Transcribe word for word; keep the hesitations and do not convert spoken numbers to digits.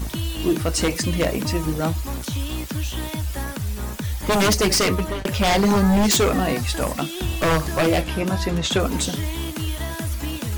ud fra teksten her indtil videre. Det næste eksempel er kærligheden misunder ikke, står der, og hvor jeg kender til misundelse.